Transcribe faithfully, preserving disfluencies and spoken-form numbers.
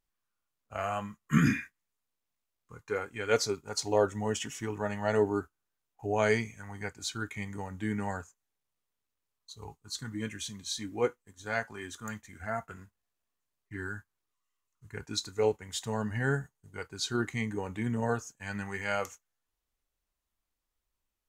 Um, but uh, yeah, that's a that's a large moisture field running right over Hawaii, and we got this hurricane going due north. So it's going to be interesting to see what exactly is going to happen here. We've got this developing storm here. We've got this hurricane going due north, and then we have